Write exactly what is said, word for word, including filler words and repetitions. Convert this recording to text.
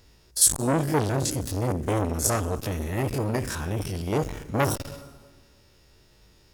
school کے lunch اتنے بے مزہ ہوتے ہیں کہ انہیں کھانے کے لیے میں